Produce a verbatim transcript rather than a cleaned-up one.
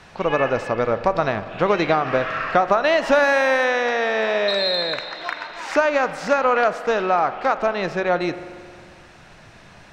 ancora per la testa per Patanè, gioco di gambe, Catanese, sei a zero Real Stella, Catanese realizza.